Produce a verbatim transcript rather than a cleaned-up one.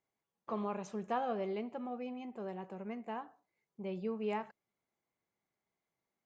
Como resultado del lento movimiento de la tormenta, de lluvia